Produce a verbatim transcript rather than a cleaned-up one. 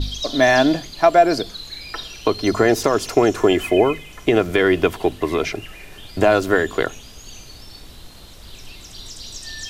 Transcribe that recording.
And how bad is it? Look, Ukraine starts twenty twenty-four in a very difficult position. That is very clear.